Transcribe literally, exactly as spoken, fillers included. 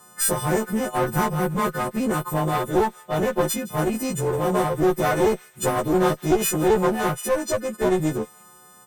સહાયકને અડધા ભાગમાં કાપી નાખવામાં આવ્યો અને પછી ફરીથી જોડવામાં આવ્યો ત્યારે જાદુના તે શોએ મને આશ્ચર્યચકિત કરી દીધો.